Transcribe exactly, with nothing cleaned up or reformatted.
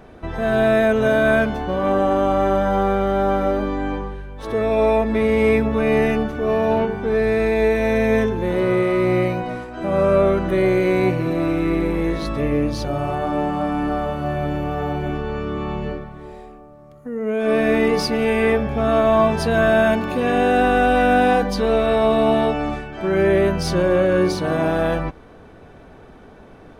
Helen far, stormy wind fulfilling only his desire. Praise him, ploughs and cattle, princes and